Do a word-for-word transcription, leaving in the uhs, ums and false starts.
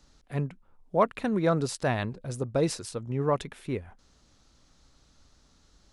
And what can we understand as the basis of neurotic fear?